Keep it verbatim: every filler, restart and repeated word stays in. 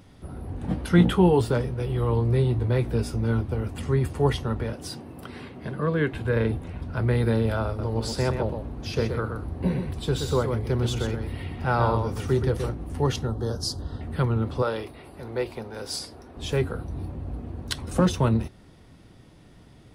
Three tools that, that you'll need to make this, and there, there are three Forstner bits. And earlier today, I made a uh, little sample shaker just so I can demonstrate how the three different Forstner bits come into play in making this shaker. The first one